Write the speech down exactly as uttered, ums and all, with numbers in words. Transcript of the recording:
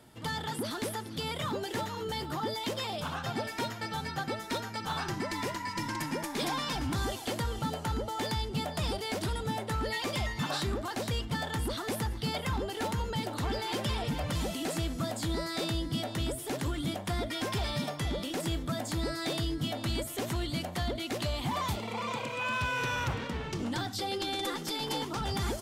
तरस हम सबके रोम रोम में घोलेंगे, मार के दम बम बम बोलेंगे, तेरे धुन में डोलेंगे। शिव भक्ति का रस हम सबके रोम रोम में घोलेंगे। डीजे बजाएंगे बेस फुल करके, डीजे बजाएंगे बेस फुल करके, नाचेंगे नाचेंगे भोला